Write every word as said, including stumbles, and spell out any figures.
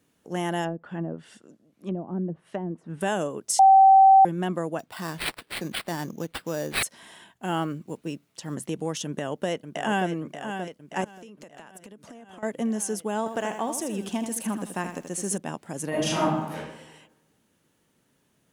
Lana kind of, you know, on the fence vote. Remember what passed since then, which was um, what we term as the abortion bill. But um, uh, I think that that's going to play a part in this as well. But I also, you can't discount the fact that this is about President Trump.